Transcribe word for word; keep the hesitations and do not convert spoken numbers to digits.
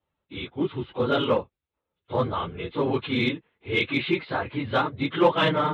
एकूच हुस्को जाल्लो, तो नामनेचो वकील हे केशीक सारकी जाप दितलो काय ना?